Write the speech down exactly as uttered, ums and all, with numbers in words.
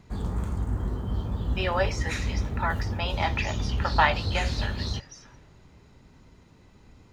The Oasis is the park's main entrance, providing guest services.